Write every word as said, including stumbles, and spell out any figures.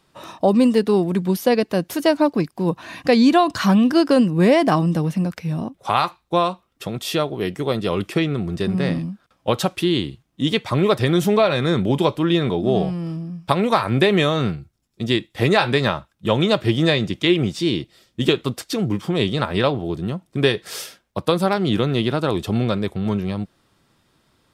어민들도 우리 못 살겠다 투쟁하고 있고. 그러니까 이런 간극은 왜 나온다고 생각해요? 과학과 정치하고 외교가 이제 얽혀있는 문제인데 음. 어차피 이게 방류가 되는 순간에는 모두가 뚫리는 거고 음. 방류가 안 되면 이제 되냐 안 되냐 영이냐 백이냐 이제 게임이지 이게 또 특정 물품의 얘기는 아니라고 보거든요. 근데 어떤 사람이 이런 얘기를 하더라고요. 전문가인데 공무원 중에 한